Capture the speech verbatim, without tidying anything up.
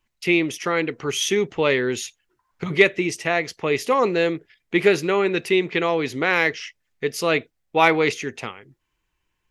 teams trying to pursue players who get these tags placed on them, because knowing the team can always match, it's like, why waste your time?